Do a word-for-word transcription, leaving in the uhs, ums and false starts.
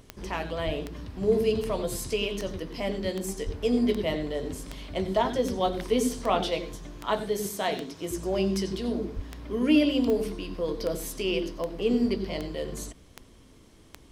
Tagline, moving from a state of dependence to independence, and that is what this project at this site is going to do, really move people to a state of independence.